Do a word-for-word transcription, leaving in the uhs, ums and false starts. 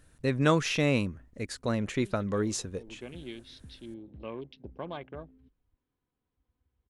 They've no shame, exclaimed Trifon Borisovich. We're going to use to load the Pro Micro.